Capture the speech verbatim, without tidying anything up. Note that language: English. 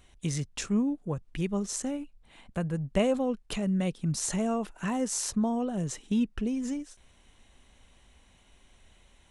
Is it true what people say, that the devil can make himself as small as he pleases?